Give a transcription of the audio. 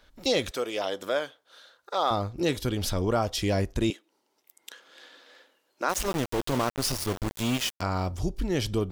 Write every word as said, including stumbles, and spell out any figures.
Niektorí aj dve a niektorým sa uráči aj tri. Následne potom, ako sa zobudíš a vhupneš do